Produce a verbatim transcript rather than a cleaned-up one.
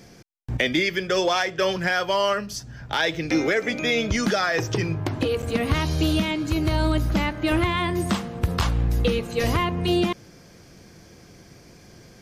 And even though I don't have arms, I can do everything you guys can. If you're happy and you know it, clap your hands. If you're happy